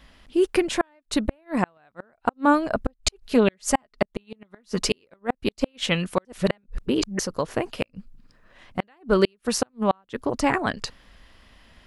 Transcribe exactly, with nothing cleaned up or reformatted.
He contrived to bear, however, among a particular set at the university, a reputation for metaphysical thinking, and I believe for some logical talent.